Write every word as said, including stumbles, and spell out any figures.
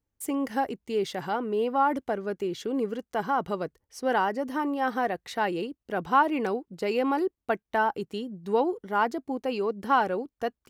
सिङ्घ इत्येषः मेवाढ पर्वतेषु निवृत्तः अभवत्, स्वराजधान्याः रक्षायै प्रभारिणौ जयमल्, पट्टा इति द्वौ राजपूतयोद्धारौ तत्